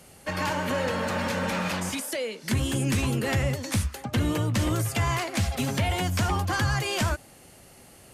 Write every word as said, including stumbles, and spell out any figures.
She said, green, green girls, blue, blue sky. You better throw a party on.